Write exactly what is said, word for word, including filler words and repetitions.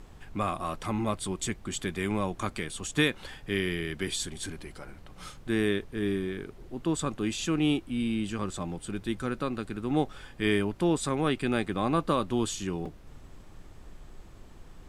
まあ、端末をチェックして電話をかけ、そして、えー、別室に連れて行かれると。で、えー、お父さんと一緒にジュハルさんも連れて行かれたんだけれども、えー、お父さんは行けないけどあなたはどうしよう